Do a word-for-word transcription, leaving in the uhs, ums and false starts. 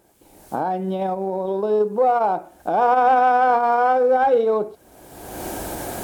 а не улыбаются.